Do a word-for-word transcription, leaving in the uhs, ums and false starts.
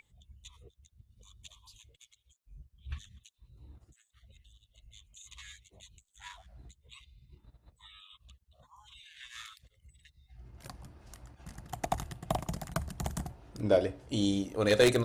Dale. Y bueno, ya te vi que no